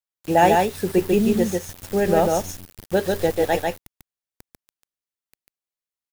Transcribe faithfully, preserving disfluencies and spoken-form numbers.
Gleich zu Beginn des Thrillers wird der Direkt